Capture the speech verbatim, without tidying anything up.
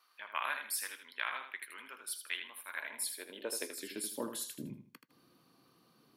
Er war im selben Jahr Begründer des Bremer Vereins für Niedersächsisches Volkstum.